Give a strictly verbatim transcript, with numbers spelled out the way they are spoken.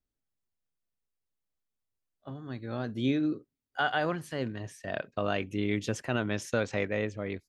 Oh my God. Do you, I, I wouldn't say miss it, but like, do you just kind of miss those heydays where you